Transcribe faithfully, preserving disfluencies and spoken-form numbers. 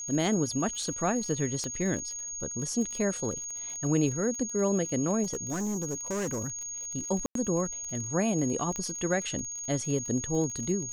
The man was much surprised at her disappearance, but listened carefully, and when he heard the girl make a noise at one end of the corridor, he opened the door and ran in the opposite direction, as he had been told to do.